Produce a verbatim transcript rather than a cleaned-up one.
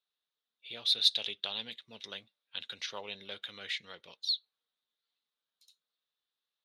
He also studied dynamic modeling and control in locomotion robots.